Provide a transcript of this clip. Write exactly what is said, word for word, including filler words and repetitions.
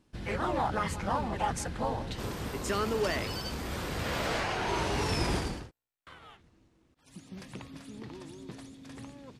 It will not last long without support. It's on the way.